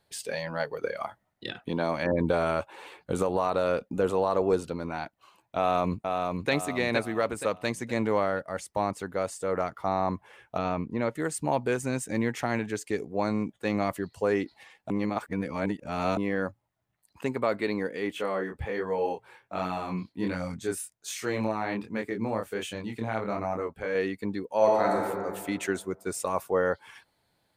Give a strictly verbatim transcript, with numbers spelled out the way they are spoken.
staying right where they are. Yeah. You know, and uh, there's a lot of there's a lot of wisdom in that. Um, um, thanks again, um, as we wrap this up, thanks again to our, our sponsor, gusto dot com. Um, you know, if you're a small business and you're trying to just get one thing off your plate, uh, year, think about getting your H R, your payroll, um, you know, just streamlined, make it more efficient. You can have it on auto pay. You can do all kinds of, of features with this software.